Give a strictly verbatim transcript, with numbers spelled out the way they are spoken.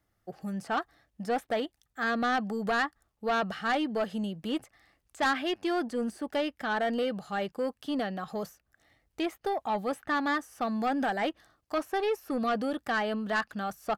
हुन्छ, जस्तै आमा बुबा वा भाइ बहिनी बिच, चाहे त्यो जुनसुकै कारणले भएको किन नहोस्, त्यस्तो अवस्थामा सम्बन्धलाई कसरी सुमधुर कायम राख्न सकिन्छ?